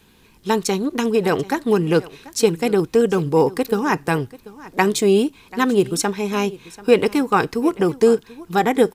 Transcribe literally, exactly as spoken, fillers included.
Lang Chánh đang huy động các nguồn lực triển khai đầu tư đồng bộ kết cấu hạ tầng. Đáng chú ý, năm hai nghìn không trăm hai mươi hai, huyện đã kêu gọi thu hút đầu tư và đã được